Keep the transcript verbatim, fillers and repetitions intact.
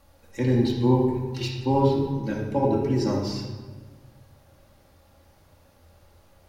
Helensburgh dispose d'un port de plaisance.